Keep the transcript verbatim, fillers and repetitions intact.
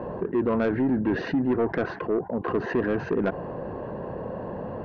est dans la ville de Sidirocastro, entre Cérès et la